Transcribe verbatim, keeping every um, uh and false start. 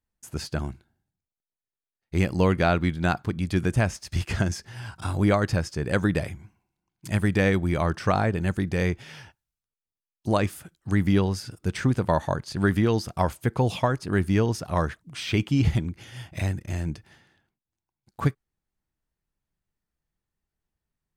It's the stone. And yet, Lord God, we do not put you to the test because uh, we are tested every day. Every day we are tried, and every day life reveals the truth of our hearts. It reveals our fickle hearts. It reveals our shaky and and and quick